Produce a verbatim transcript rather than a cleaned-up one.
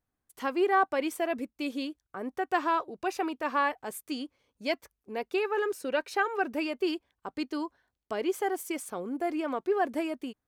स्थविरा परिसरभित्तिः अन्ततः उपशमितः अस्ति यत् न केवलं सुरक्षां वर्धयति, अपि तु परिसरस्य सौन्दर्यम् अपि वर्धयति।